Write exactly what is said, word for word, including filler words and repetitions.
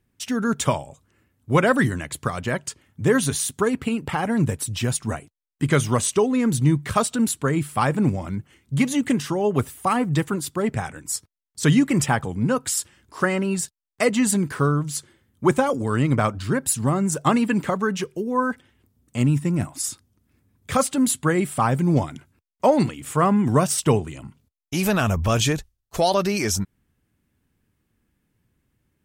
or tall. Whatever your next project, there's a spray paint pattern that's just right. Because Rust-Oleum's new Custom Spray five in one gives you control with five different spray patterns. So you can tackle nooks, crannies, edges, and curves without worrying about drips, runs, uneven coverage, or anything else. Custom Spray five in one. Only from Rust-Oleum. Even on a budget, quality is